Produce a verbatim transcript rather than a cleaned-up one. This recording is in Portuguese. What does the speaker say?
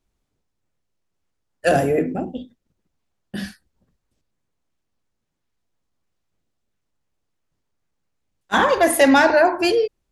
Ah, eu imagino. Ai, vai ser maravilhoso.